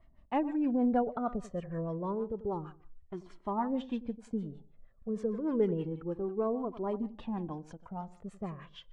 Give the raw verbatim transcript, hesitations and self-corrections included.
Every window opposite her along the block, as far as she could see, was illuminated with a row of lighted candles across the sash.